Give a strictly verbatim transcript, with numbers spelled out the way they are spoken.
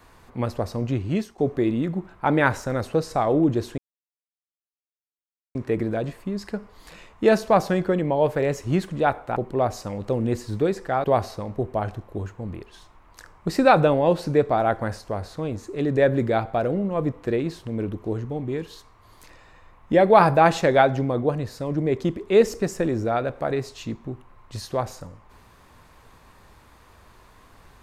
uma situação de risco ou perigo, ameaçando a sua saúde, a sua integridade física, e a situação em que o animal oferece risco de ataque à população. Então, nesses dois casos, atuação por parte do Corpo de Bombeiros. O cidadão, ao se deparar com essas situações, ele deve ligar para um nove três, número do Corpo de Bombeiros, e aguardar a chegada de uma guarnição, de uma equipe especializada para esse tipo de situação.